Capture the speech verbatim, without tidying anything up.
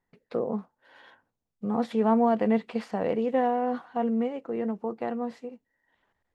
Esto, no, si vamos a tener que saber ir a- al médico, yo no puedo quedarme así.